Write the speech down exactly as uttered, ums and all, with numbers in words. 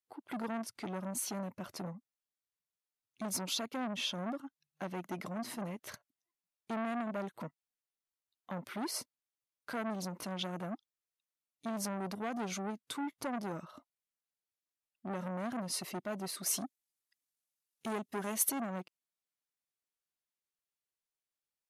beaucoup plus grande que leur ancien appartement. Ils ont chacun une chambre, avec des grandes fenêtres, et même un balcon. En plus, comme ils ont un jardin, ils ont le droit de jouer tout le temps dehors. Leur mère ne se fait pas de soucis, et elle peut rester dans la